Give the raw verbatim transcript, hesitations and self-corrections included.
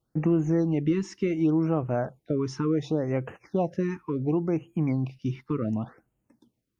Meduzy niebieskie i różowe kołysały się jak kwiaty o grubych i miękkich koronach.